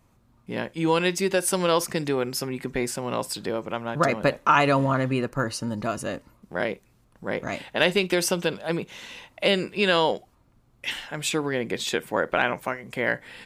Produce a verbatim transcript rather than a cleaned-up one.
Yeah, you want to do that, someone else can do it, and somebody can pay someone else to do it, but I'm not right, doing it. Right, but I don't want to be the person that does it. Right, right. Right. And I think there's something, I mean, and, you know, I'm sure we're going to get shit for it, but I don't fucking care.